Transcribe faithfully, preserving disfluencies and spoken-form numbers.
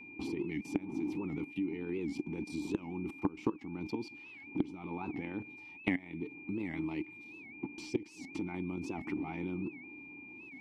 State makes sense. It's one of the few areas that's zoned for short-term rentals. There's not a lot there. And man, like six to nine months after buying them,